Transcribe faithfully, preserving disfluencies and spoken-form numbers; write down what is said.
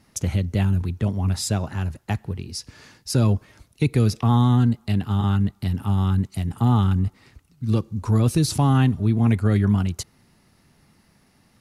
to head down, and we don't want to sell out of equities. So it goes on and on and on and on. Look, growth is fine. We want to grow your money too.